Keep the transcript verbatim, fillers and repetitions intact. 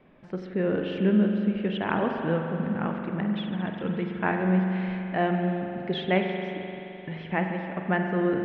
das für schlimme psychische Auswirkungen auf die Menschen hat. Und ich frage mich, ähm, Geschlecht, ich weiß nicht, ob man so